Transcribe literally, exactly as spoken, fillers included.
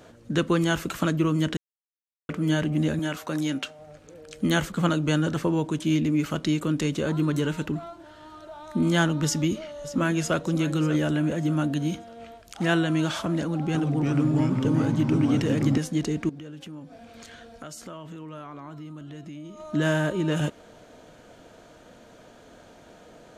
dëppoo ñaar fukki fan ak juróom-ñett ñaari junni ak ñaar fukk ak ñeent ñaar fukki fan ak benn dafa bokk ci lim yu fàtt yi kon tey ci ajuma ji rafetul. ñaanu bés bi maa ngi sàkku njéggalul yàlla mi aji màgg ji yàlla mi nga xam ne amul benn buur bu dul moom te mooy aji dund ji te aji des ji tey tuub dellu ci moom. astaghfirullah al azim alladi la ilaha